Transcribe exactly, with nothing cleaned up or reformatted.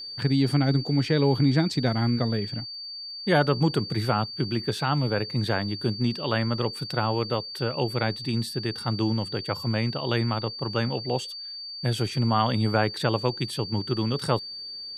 die je vanuit een commerciële organisatie daaraan kan leveren. Ja, dat moet een privaat-publieke samenwerking zijn. Je kunt niet alleen maar erop vertrouwen dat uh, overheidsdiensten dit gaan doen of dat jouw gemeente alleen maar dat probleem oplost. Hè, zoals je normaal in je wijk zelf ook iets zult moeten doen. Dat geldt